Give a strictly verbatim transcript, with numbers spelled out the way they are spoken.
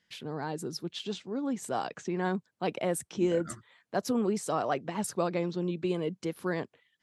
arises, which just really sucks, you know, like as kids, yeah. That's when we saw it, like basketball games, when you'd be in a different